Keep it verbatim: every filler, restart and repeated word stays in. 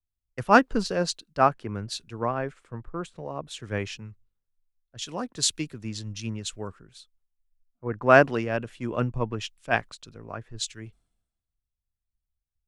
If I possessed documents derived from personal observation, I should like to speak of these ingenious workers. I would gladly add a few unpublished facts to their life history.